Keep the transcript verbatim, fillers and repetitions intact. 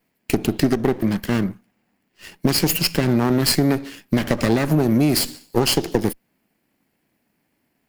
και το τι δεν πρέπει να κάνουμε. Μέσα στους κανόνες είναι να καταλάβουμε εμείς ως εκπαιδευτικοί